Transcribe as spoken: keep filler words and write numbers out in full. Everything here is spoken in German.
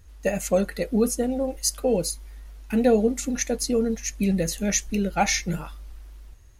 Der Erfolg der Ursendung ist groß, andere Rundfunkstationen spielen das Hörspiel rasch nach.